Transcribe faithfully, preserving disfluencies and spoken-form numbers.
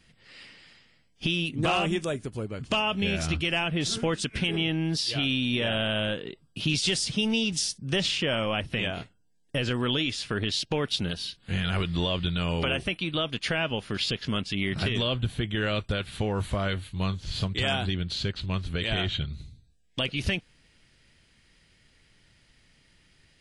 He no, Bob, he'd like to play by play. Bob needs yeah. to get out his sports opinions. Yeah. He yeah. Uh, he's just he needs this show, I think, yeah. as a release for his sportsness. Man, I would love to know. But I think you'd love to travel for six months a year too. I'd love to figure out that four or five month, sometimes yeah. even six month vacation. Yeah. Like you think.